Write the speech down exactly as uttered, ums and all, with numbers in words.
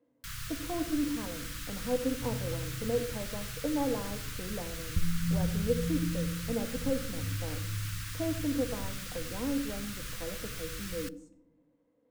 Supporting talent and helping everyone to make progress in their lives through learning. Working with teachers and education experts, Pearson provides a wide range of qualification routes.